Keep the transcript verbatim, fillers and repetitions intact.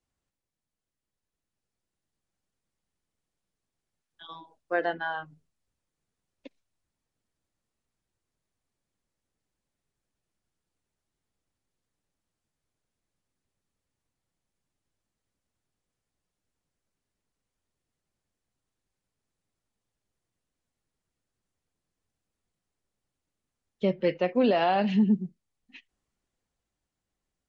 No, para nada. Qué espectacular.